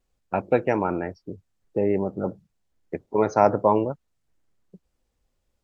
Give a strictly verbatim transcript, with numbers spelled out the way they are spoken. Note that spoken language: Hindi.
आपका क्या मानना है इसमें? क्या ये मतलब इसको मैं साध पाऊंगा?